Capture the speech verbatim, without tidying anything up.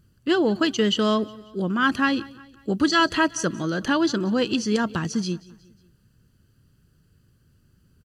因为我会觉得说我妈她我不知道她怎么了，她为什么会一直要把自己